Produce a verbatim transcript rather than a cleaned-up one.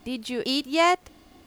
Did you eat yet?